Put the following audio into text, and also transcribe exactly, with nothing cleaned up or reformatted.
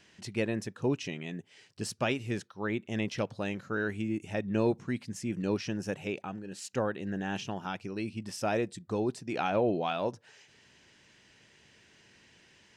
to get into coaching. And despite his great N H L playing career, he had no preconceived notions that, hey, I'm going to start in the National Hockey League. He decided to go to the Iowa Wild.